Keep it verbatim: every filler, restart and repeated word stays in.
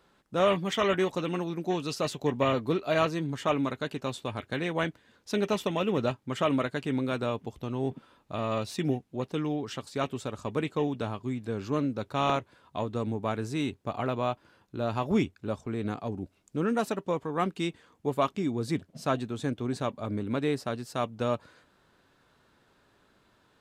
د مشال رادیو قدرمن غوډونکو ز تاسو قربا ګل ایازم مشال مرکه کې تاسو ته هرکلی وایم. څنګه تاسو ته معلومه ده مشال مرکه کې منګه د پښتنو سیمو وتلو شخصیاتو سره خبرې کوو، د هغوی د ژوند د کار او د مبارزې په اړه به له هغوی له خلینا اورو. نو نن سره په پروګرام کې وفاقي وزیر ساجد حسین توري صاحب ملمه دي. ساجد صاحب د